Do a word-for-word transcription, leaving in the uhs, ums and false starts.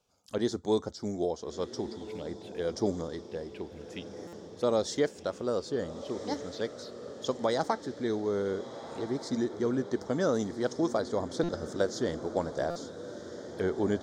Og det er så både Cartoon Wars og så to tusind og et, eller to hundrede og et der i to tusind og ti. Så er der Chef, der forlader serien i to tusind og seks. Ja. Så, hvor jeg faktisk blev, øh, jeg vil ikke sige lidt, jeg var lidt deprimeret egentlig, for jeg troede faktisk, det var ham selv, der havde forladt serien på grund af deres øh, onde